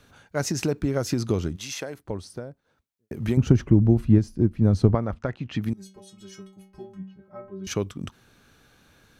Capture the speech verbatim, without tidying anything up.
Raz jest lepiej, raz jest gorzej. Dzisiaj w Polsce większość klubów jest finansowana w taki czy w inny sposób ze środków publicznych albo ze środków